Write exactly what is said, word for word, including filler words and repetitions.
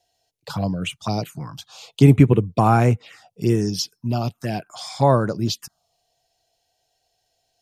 commerce platforms. Getting people to buy is not that hard, at least